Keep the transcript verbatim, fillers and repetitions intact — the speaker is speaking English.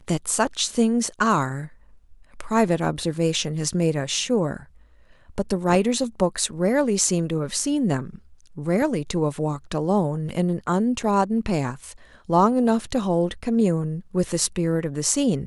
That such things are, private observation has made us sure, but the writers of books rarely seem to have seen them, rarely to have walked alone in an untrodden path long enough to hold commune with the spirit of the scene.